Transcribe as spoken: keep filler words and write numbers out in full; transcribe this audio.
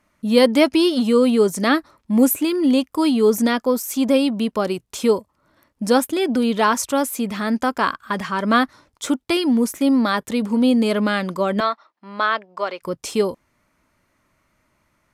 यद्यपि यो योजना मुस्लिम लिगको योजनाको सिधै विपरीत थियो, जसले दुई राष्ट्र सिद्धान्तका आधारमा छुट्टै मुस्लिम मातृभूमि निर्माण गर्न माग गरेको थियो।